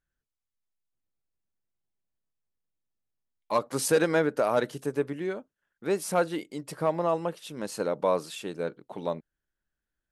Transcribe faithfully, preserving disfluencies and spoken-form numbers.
Aklı selim, evet, hareket edebiliyor ve sadece intikamını almak için mesela bazı şeyler kullan.